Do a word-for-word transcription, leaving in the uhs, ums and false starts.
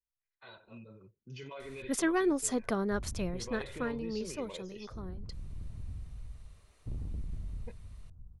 Mister Reynolds had gone upstairs, not finding me socially inclined.